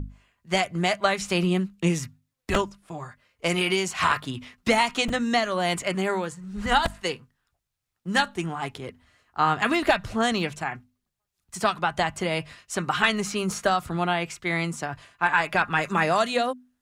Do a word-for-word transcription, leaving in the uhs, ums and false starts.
that MetLife Stadium is built for, and it is hockey. Back in the Meadowlands, and there was nothing, nothing like it. Um, and we've got plenty of time to talk about that today. Some behind-the-scenes stuff from what I experienced. Uh, I, I got my, my audio